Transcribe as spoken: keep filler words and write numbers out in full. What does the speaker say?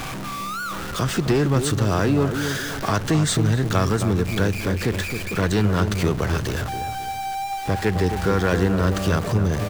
काफी देर बाद सुधा आई और आते ही सुनहरे कागज में लिपटा एक पैकेट राजेंद्र नाथ की ओर बढ़ा दिया। पैकेट देखकर राजेंद्र नाथ की आंखों में